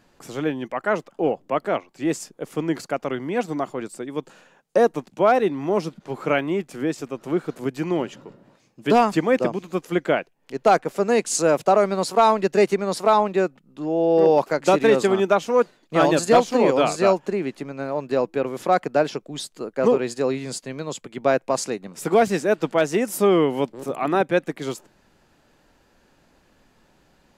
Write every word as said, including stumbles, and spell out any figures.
к сожалению, не покажет. О, покажет. Есть эф эн икс, который между находится. И вот этот парень может похоронить весь этот выход в одиночку. Ведь да, тиммейты да. будут отвлекать. Итак, эф эн икс, второй минус в раунде, третий минус в раунде. Ох, как До серьезно. третьего не дошло. Не, а, он нет, сделал дошло, три, да, он да. сделал три, ведь именно он делал первый фраг, и дальше Куст, который ну, сделал единственный минус, погибает последним. Согласись, эту позицию, вот она опять-таки же...